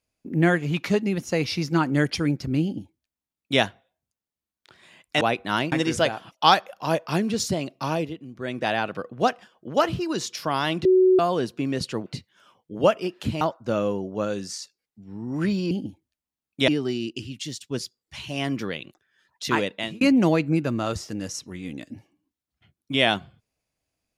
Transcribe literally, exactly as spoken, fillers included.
nur- he couldn't even say she's not nurturing to me. Yeah. And White Knight. And then he's like, I, I, I'm just saying I didn't bring that out of her. What what he was trying to do is be Mister White. What it came out, though, was really, yeah. really, he just was pandering to I, it. And he annoyed me the most in this reunion. Yeah.